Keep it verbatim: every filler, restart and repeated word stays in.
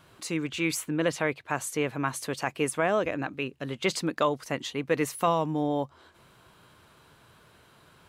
to reduce the military capacity of Hamas to attack Israel. Again, that'd be a legitimate goal potentially, but is far more